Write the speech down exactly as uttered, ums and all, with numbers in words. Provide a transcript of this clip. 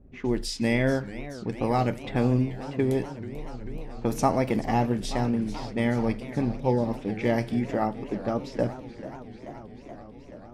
short snare with a lot of tone to it. So it's not like an average sounding snare, like you couldn't pull off a Jack U drop with a dubstep